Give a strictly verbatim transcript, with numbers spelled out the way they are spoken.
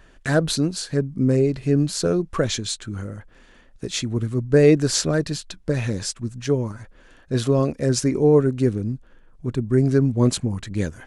Absence had made him so precious to her that she would have obeyed the slightest behest with joy, as long as the order given were to bring them once more together.